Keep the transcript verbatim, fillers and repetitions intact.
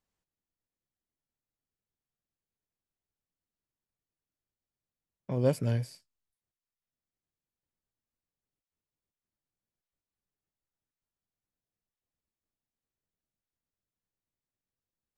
Oh, that's nice.